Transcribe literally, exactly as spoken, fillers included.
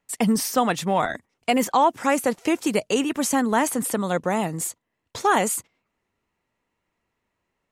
and so much more. And is all priced at fifty to eighty percent less than similar brands. Plus,